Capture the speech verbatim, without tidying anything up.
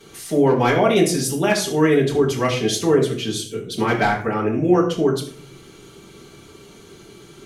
for my audience is less oriented towards Russian historians, which is, is my background, and more towards